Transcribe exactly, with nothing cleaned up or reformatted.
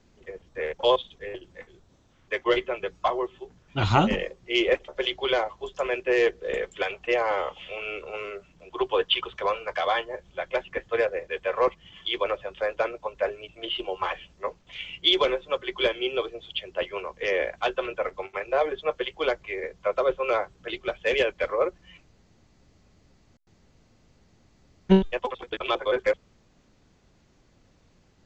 este, Oz, el, el, The Great and the Powerful. Ajá. Eh, y esta película justamente eh, plantea un, un, un grupo de chicos que van a una cabaña, la clásica historia de, de terror, y bueno, se enfrentan contra el mismísimo mal, ¿no? Y bueno, es una película de mil novecientos ochenta y uno, eh, altamente recomendable. Es una película que trataba de ser una película seria de terror.